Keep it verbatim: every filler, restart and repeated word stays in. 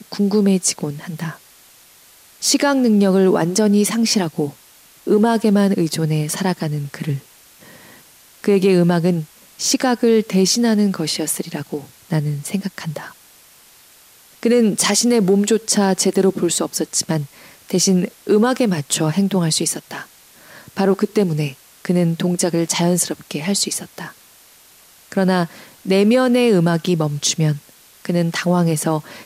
궁금해지곤 한다. 시각 능력을 완전히 상실하고 음악에만 의존해 살아가는 그를. 그에게 음악은 시각을 대신하는 것이었으리라고 나는 생각한다. 그는 자신의 몸조차 제대로 볼 수 없었지만 대신 음악에 맞춰 행동할 수 있었다. 바로 그 때문에 그는 동작을 자연스럽게 할 수 있었다. 그러나 내면의 음악이 멈추면 그는 당황해서